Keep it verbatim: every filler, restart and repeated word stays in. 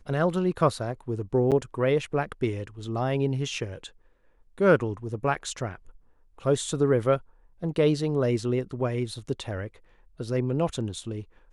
An elderly Cossack with a broad greyish-black beard was lying in his shirt, girdled with a black strap, close to the river and gazing lazily at the waves of the Terek as they monotonously